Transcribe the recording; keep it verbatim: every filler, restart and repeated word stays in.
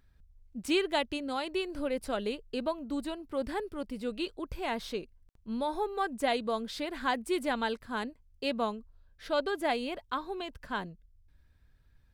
জিরগাটি নয় দিন ধরে চলে এবং দুজন প্রধান প্রতিযোগী উঠে আসে, মহম্মদজাই বংশের হাজ্জি জামাল খান এবং সদোজাইয়ের আহমেদ খান।